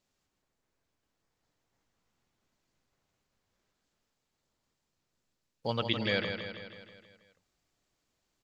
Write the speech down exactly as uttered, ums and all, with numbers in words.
Onu bilmiyorum.